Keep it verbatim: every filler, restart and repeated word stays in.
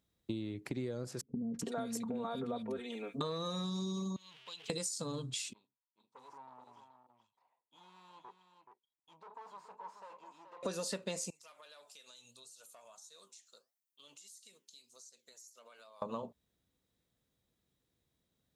de crianças que nascem com lábio leporino. Ah, interessante. E depois você consegue... Depois você pensa em trabalhar o quê? Na indústria farmacêutica? Não disse que, que você pensa em trabalhar lá, não?